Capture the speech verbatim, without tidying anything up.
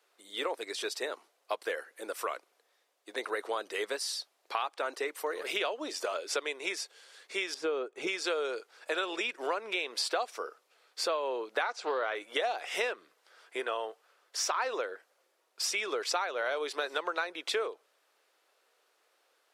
You don't think it's just him up there in the front? You think Raekwon Davis popped on tape for you? He always does. I mean, he's he's a, he's a an elite run game stuffer. So that's where I yeah him. You know, Seiler, Sealer, Seiler. I always meant number ninety-two.